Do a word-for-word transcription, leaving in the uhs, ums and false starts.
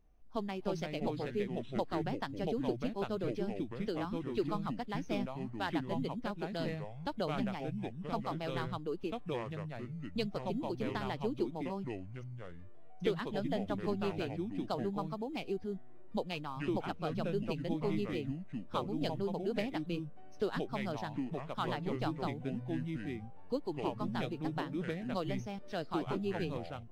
Hôm nay tôi sẽ kể một bộ phim, một cậu bé tặng cho chú chuột chiếc ô tô đồ chơi. Từ đó, chuột con học cách lái xe và đạt đến đỉnh cao cuộc đời, tốc độ nhanh nhạy, không còn mèo nào hòng đuổi kịp. Nhân vật chính của chúng ta là chú chuột mồ côi. Từ ác lớn lên trong cô nhi viện, cậu luôn mong có bố mẹ yêu thương. Một ngày nọ, một cặp vợ chồng lương thiện đến cô nhi viện. Họ muốn nhận nuôi một đứa bé đặc biệt. Stuart không ngờ rằng họ lại muốn chọn cậu. Cuối cùng thì con tạm biệt các bạn, ngồi lên xe rời khỏi cô nhi viện.